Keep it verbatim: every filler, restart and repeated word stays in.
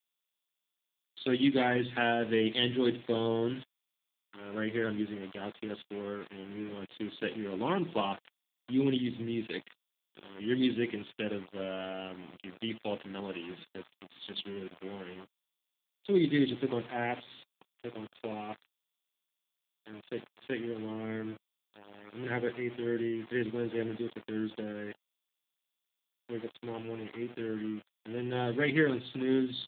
So you guys have a Android phone. Uh, right here I'm using a Galaxy S four, and you want to set your alarm clock. You want to use music. Uh, your music instead of um, your default melodies. It's, it's just really boring. So what you do is you click on apps, click on clock, and set, set your alarm. Uh, I'm going to have it at eight thirty. Today's Wednesday. I'm going to do it for Thursday. Wake up tomorrow morning at eight thirty. And then uh, right here on snooze,